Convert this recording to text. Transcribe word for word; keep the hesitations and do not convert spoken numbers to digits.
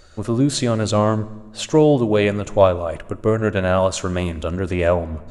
with Lucy on his arm, strolled away in the twilight, but Bernard and Alice remained under the elm.